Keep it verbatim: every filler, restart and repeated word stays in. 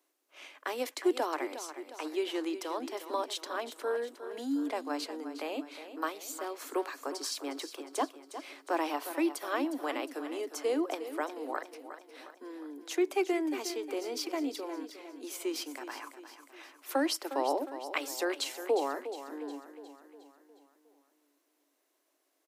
I have two daughters. I usually don't have much time for me 라고 하셨는데 myself로 바꿔주시면 좋겠죠? But I have free time when I commute to and from work. 음, 출퇴근하실 때는 시간이 좀 있으신가 봐요. First of all, I search for 음,